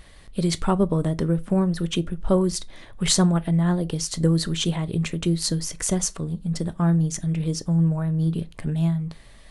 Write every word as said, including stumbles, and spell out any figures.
It is probable that the reforms which he proposed were somewhat analogous to those which he had introduced so successfully into the armies under his own more immediate command.